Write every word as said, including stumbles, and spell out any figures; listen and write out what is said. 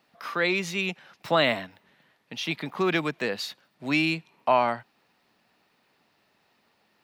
crazy plan. And she concluded with this: we are